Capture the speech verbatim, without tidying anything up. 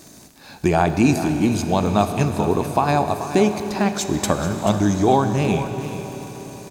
The I D thieves want enough info to file a fake tax return under your name.